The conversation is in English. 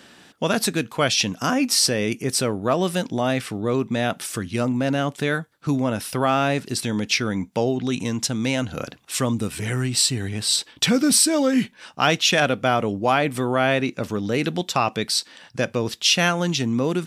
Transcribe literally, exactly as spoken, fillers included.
Well, that's a good question. I'd say it's a relevant life roadmap for young men out there who want to thrive as they're maturing boldly into manhood. From the very serious to the silly, I chat about a wide variety of relatable topics that both challenge and motivate